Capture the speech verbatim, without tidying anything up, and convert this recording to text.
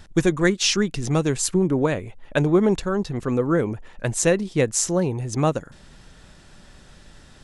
With a great shriek his mother swooned away, and the women turned him from the room and said he had slain his mother.